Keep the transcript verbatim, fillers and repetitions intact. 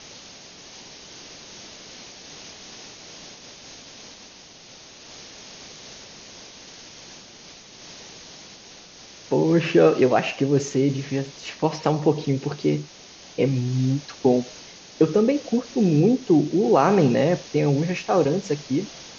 Poxa, eu acho que você devia se esforçar um pouquinho, porque é muito bom. Eu também curto muito o lamen, né? Tem alguns restaurantes aqui